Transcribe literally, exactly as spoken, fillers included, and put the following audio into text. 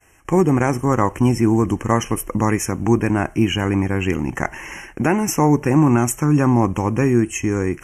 Povodom razgovora o knjizi Uvod u prošlost Borisa Budena i Želimira Žilnika. Danas ovu temu nastavljamo dodajući joj